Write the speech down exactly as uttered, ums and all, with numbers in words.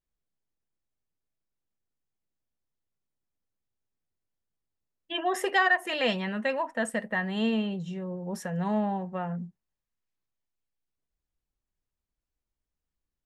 Y música brasileña, ¿no te gusta sertanejo, bossa nova?